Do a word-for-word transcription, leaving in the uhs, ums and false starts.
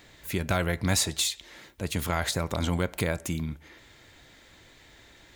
via direct message, dat je een vraag stelt aan zo'n webcare team.